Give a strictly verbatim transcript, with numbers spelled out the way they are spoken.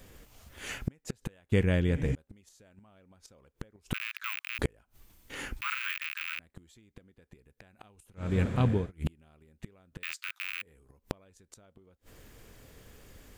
Metsästäjäkeräilijät eivät missään maailmassa ole perustaneet kaupunkeja. Parhaiten tämä näkyy siitä, mitä tiedetään Australian aboriginaalien tilanteesta, kun eurooppalaiset saapuivat